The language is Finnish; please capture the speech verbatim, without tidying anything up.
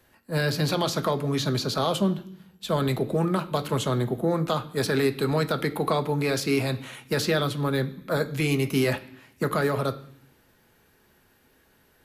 sen samassa kaupungissa, missä sä asun. Se on niin kuin kunna, Bathroom se on niin kuin kunta ja se liittyy muita pikkukaupunkia siihen. Ja siellä on semmoinen äh, viinitie, joka johdat